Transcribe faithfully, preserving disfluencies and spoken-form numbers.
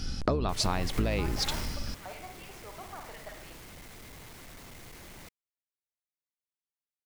Olaf's eyes blazed.